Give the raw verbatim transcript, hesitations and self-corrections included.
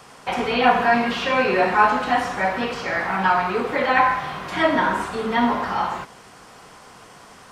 Today I'm going to show you how to transfer a picture on our new product, ten nans in Nemoca.